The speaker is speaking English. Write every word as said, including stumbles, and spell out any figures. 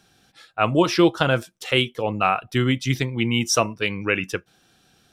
Um, what's your kind of take on that? Do we do you think we need something really to